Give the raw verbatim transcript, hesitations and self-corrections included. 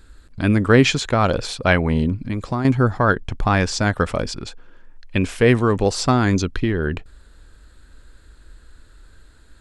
And the gracious goddess, I ween, inclined her heart to pious sacrifices, and favorable signs appeared.